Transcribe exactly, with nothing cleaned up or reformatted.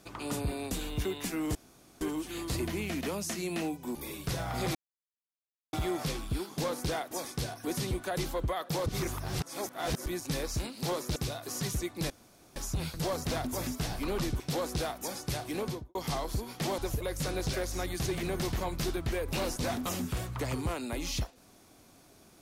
Mm, true, true. Shebi you don't see Mugu. Hey, you, hey, you. What's that? What's that? Waiting you carry for back. What at business? What's that? See sickness. What's that? You know they go, what's that? You know go go house. What's the flex and the stress? Now you say you never come to the bed. What's that? Uh, guy man, now you sharp.